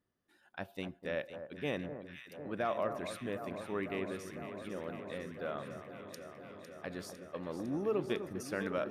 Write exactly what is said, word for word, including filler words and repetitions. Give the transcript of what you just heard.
I think that, again, without Arthur Smith and Corey Davis, and, you know, and, and um, I just, I'm a little bit concerned about